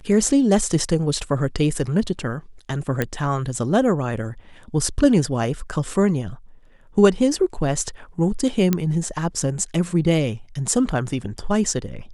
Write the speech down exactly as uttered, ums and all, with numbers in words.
Fiercely less distinguished for her taste in literature and for her talent as a letter writer was Pliny's wife, Calphurnia, who at his request wrote to him in his absence every day and sometimes even twice a day.